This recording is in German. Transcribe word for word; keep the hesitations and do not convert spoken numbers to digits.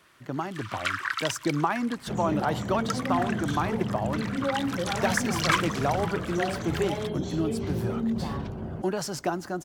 Gemeinde bauen. Das Gemeinde zu bauen, Reich Gottes bauen, Gemeinde bauen, das ist, was der Glaube in uns bewegt und in uns bewirkt. Und das ist ganz, ganz